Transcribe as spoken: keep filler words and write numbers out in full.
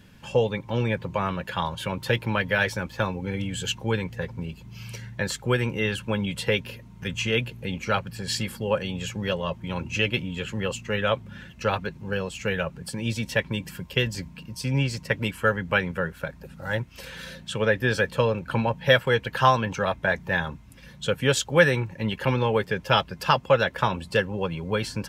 holding only at the bottom of the column. So I'm taking my guys and I'm telling them we're going to use a squidding technique. And squidding is when you take the jig and you drop it to the seafloor and you just reel up. You don't jig it, you just reel straight up, drop it, reel it straight up. It's an easy technique for kids. It's an easy technique for everybody and very effective, all right? So what I did is I told them to come up halfway up the column and drop back down. So if you're squidding and you're coming all the way to the top, the top part of that column is dead water. You're wasting